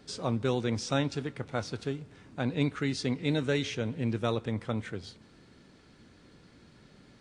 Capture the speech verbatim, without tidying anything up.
on building scientific capacity and increasing innovation in developing countries.